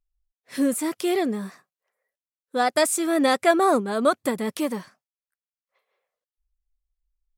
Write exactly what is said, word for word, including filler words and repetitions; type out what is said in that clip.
ふざけるな。私は仲間を守っただけだ。